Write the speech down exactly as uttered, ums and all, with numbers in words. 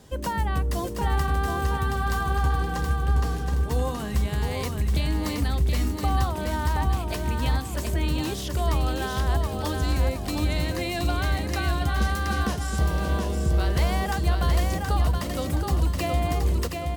E para comprar, olha, é pequeno e não tem bola, é criança sem escola, onde é que ele vai parar? Só Valéria, olha, bate copo, todo mundo quer.